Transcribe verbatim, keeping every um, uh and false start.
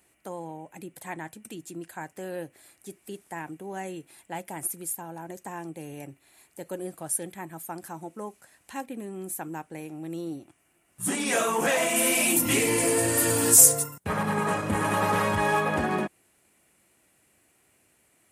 ต่ออดีตประธานาธิบดีจิมมี่คาร์เตอร์จิตติดตามด้วยรายการชีวิตชาวลาวในต่างแดนแต่ก่อนอื่นขอเชิญท่านรับฟังข่าวรอบโลกภาคที่หนึ่งสำหรับแรงมื้อนี้ วี โอ เอ News